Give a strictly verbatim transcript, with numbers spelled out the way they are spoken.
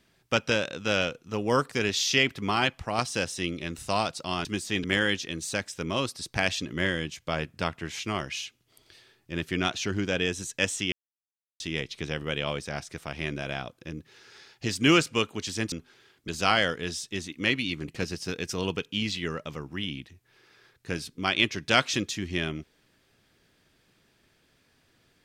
But the the the work that has shaped my processing and thoughts on missing marriage and sex the most is Passionate Marriage by Doctor Schnarch. And if you're not sure who that is, it's S C H, because everybody always asks if I hand that out. And his newest book, which is in Desire, is is maybe even because it's a, it's a little bit easier of a read. Because my introduction to him